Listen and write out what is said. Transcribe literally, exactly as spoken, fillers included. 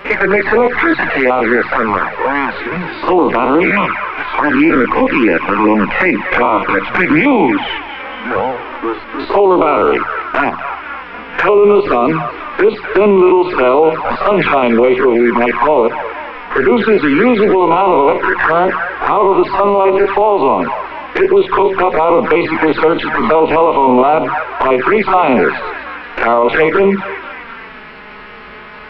It could make some electricity out of your sunlight. Oh, Valerie, I've even a cookie yet, let alone a cake. Oh, that's big news. No, the, the solar battery. Now, held in the sun, this thin little cell, a sunshine wafer we might call it, produces a usable amount of electric current out of the sunlight it falls on. It was cooked up out of basic research at the Bell Telephone Lab by three scientists. Carol Chapin,